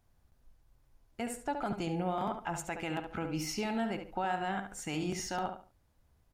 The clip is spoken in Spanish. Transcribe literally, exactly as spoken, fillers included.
Esto continuó hasta que la provisión adecuada se hizo